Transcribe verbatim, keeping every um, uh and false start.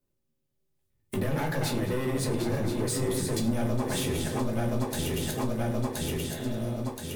idan aka ce ɗaya bisa ɗari ya sai sittin ya zama ashirin, ya zama ashirin, ya zama ashirin.